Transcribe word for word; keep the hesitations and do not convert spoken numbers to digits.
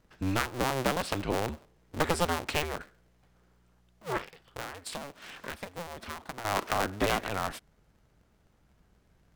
Not wrong to listen to them, because I don't care. Right, right? So I think when we talk about our debt and our